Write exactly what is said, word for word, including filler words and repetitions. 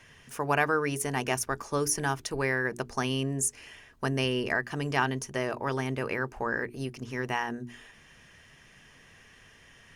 For whatever reason, I guess we're close enough to where the planes, when they are coming down into the Orlando airport, you can hear them